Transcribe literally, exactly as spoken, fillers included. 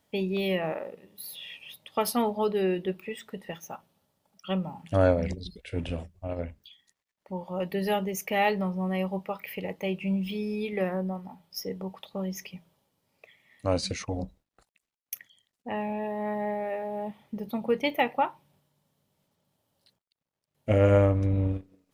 payer euh, trois cents euros de, de plus que de faire ça. Vraiment. Ouais, ouais, je vois ce que tu veux dire. Ouais, ouais. Pour euh, deux heures d'escale dans un aéroport qui fait la taille d'une ville, euh, non, non, c'est beaucoup trop risqué. Ouais, c'est chaud. Euh, de ton côté, t'as quoi? Euh,